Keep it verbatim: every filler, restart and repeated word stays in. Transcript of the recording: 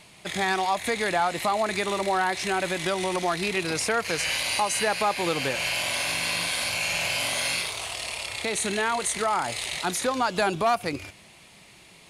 the panel. I'll figure it out. If I want to get a little more action out of it, build a little more heat into the surface, I'll step up a little bit. Okay, so now it's dry. I'm still not done buffing.